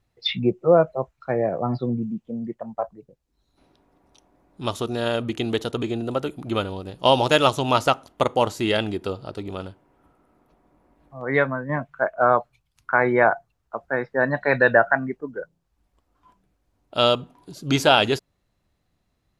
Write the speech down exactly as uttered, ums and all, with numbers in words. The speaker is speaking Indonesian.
gitu atau kayak langsung dibikin di tempat gitu? Maksudnya bikin batch atau bikin di tempat tuh gimana maksudnya? Oh, maksudnya langsung masak per porsian gitu atau gimana? Oh iya, maksudnya kayak uh, kayak apa istilahnya kayak dadakan gitu gak? Uh, bisa aja